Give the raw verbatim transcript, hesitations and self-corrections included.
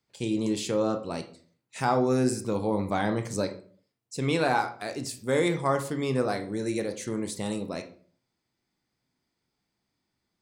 okay, you need to show up. Like, how was the whole environment? Because, like, to me, like, it's very hard for me to, like, really get a true understanding of, like,